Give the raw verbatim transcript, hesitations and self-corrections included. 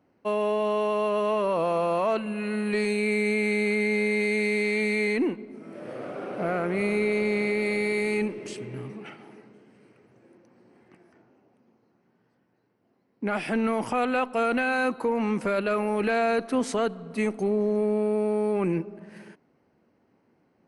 آمين. بسم الله الرحمن الرحيم. نحن خلقناكم فلولا تصدقون